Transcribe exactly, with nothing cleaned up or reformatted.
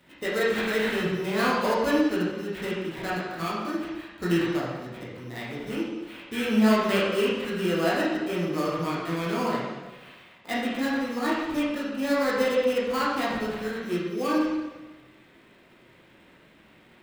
The registration is now open for the Food Safety Summit Conference, produced by Food Safety Magazine, being held May eighth through the eleventh in Rosemont, Illinois. And because we like to take good care of our dedicated podcast listeners, we have one